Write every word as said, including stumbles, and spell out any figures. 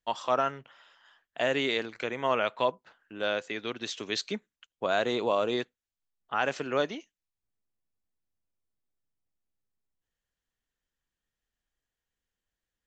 مؤخرا قاري الجريمة والعقاب لثيودور ديستوفسكي، وقاري وقريت. عارف الرواية دي؟